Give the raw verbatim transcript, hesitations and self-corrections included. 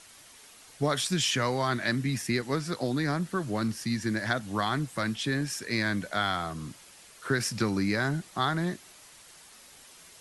watched the show on N B C. It was only on for one season. It had Ron Funches and um, Chris D'Elia on it.